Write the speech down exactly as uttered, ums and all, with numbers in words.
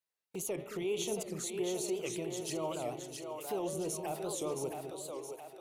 He said creation's conspiracy against Jonah fills this episode with